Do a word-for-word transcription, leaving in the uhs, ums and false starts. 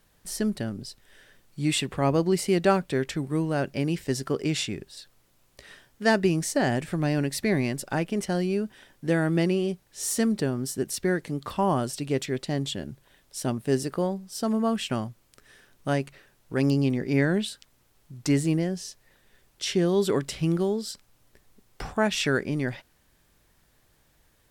symptoms, you should probably see a doctor to rule out any physical issues. That being said, from my own experience, I can tell you there are many symptoms that spirit can cause to get your attention. Some physical, some emotional. Like ringing in your ears, dizziness, chills or tingles, pressure in your head.